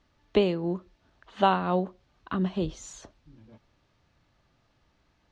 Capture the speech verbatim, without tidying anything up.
byw, ddaw, amheus.